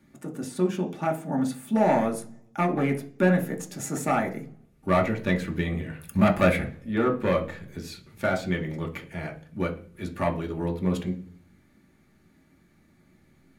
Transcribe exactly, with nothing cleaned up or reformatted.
that the social platform's flaws outweigh its benefits to society. Roger, thanks for being here. My pleasure. Your book is a fascinating look at what is probably the world's most